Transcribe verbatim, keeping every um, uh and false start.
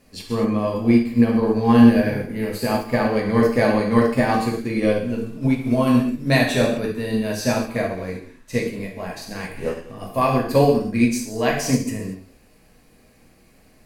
It's from uh, week number one, uh, you know, South Callaway, North Callaway. North Cal took the, uh, the week one matchup, but then uh, South Callaway taking it last night. Yep. Uh, Father Tolton beats Lexington